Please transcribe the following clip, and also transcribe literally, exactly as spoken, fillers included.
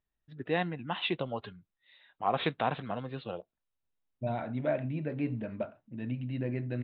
بتعمل محشي طماطم. معرفش انت عارف المعلومه دي ولا لا؟ لا دي بقى جديدة جدا بقى، ده دي جديدة جدا